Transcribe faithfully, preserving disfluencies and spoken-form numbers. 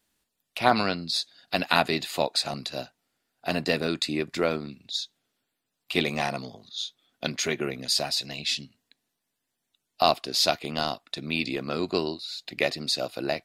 Cameron's an avid fox hunter and a devotee of drones, killing animals and triggering assassination. After sucking up to media moguls to get himself elected,